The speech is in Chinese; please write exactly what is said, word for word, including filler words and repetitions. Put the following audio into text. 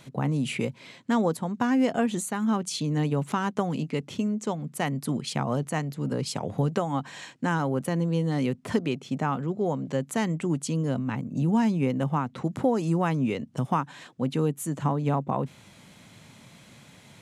管理学。那我从八月二十三号起呢，有发动一个听众赞助、小额赞助的小活动哦。那我在那边呢有特别提到，如果我们的赞助金额满一万元的话，突破一万元的话，我就会自掏腰包